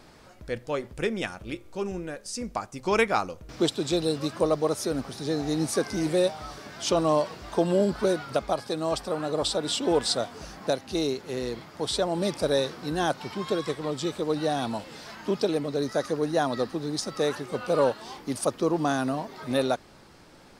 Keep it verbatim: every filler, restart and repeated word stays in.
per poi premiarli con un simpatico regalo. Questo genere di collaborazione, questo genere di iniziative sono comunque da parte nostra una grossa risorsa, perché eh, possiamo mettere in atto tutte le tecnologie che vogliamo, tutte le modalità che vogliamo dal punto di vista tecnico, però il fattore umano nella